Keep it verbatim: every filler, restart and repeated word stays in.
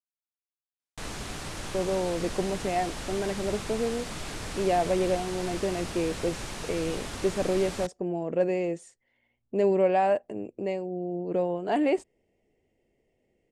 todo de cómo se están manejando los procesos y ya va a llegar un momento en el que pues eh, desarrolla esas como redes neurola- neuronales